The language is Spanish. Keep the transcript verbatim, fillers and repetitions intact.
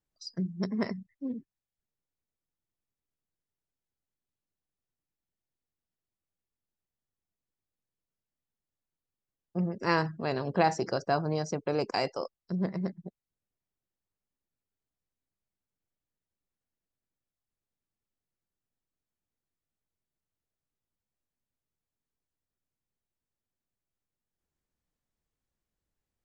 Ujú. Ah, bueno, un clásico. A Estados Unidos siempre le cae todo.